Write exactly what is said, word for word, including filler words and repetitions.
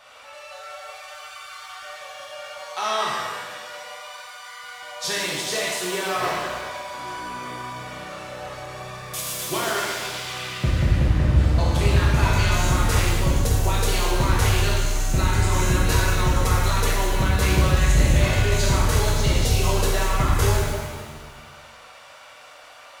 Uh, James Jackson, y'all. Word. Okay, now pop me on my paper. Watch me over my haters. Locks on and I'm not on my block and over my neighbor. That's that bad bitch on my porch and she holding down my foot.